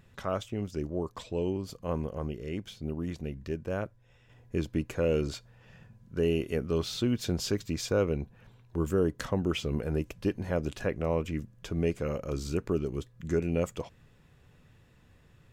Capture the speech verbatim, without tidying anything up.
costumes. They wore clothes on the, on the apes, and the reason they did that is because they those suits in sixty-seven were very cumbersome, and they didn't have the technology to make a, a zipper that was good enough to